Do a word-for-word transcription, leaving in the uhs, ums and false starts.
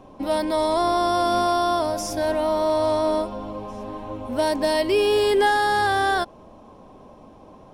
وناصرا ودليلا